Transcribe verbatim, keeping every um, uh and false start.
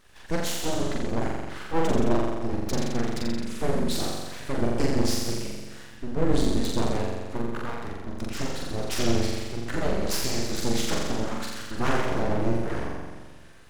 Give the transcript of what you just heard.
That's what we want. What we want in interpreting from himself, from the devil's thinking. The words of this brother from Crappy with the trunks of the trees, in clear stands as they struck the rocks, right along the ground.